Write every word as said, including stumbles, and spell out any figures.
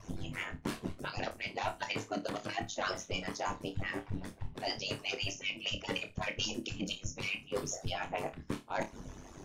अगर अपने top lines को दो फ्लैट शाफ्ट्स देना चाहती हैं, दलजीत ने रिसेंटली करीब थर्टीन केजीज वेट लूज किया है और